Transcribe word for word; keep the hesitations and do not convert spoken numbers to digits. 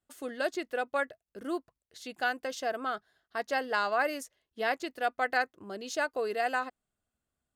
फुडलो चित्रपट रूप श्रीकांत शर्मा हाच्या लावारीस ह्या चित्रपटांत मनीषा कोइराला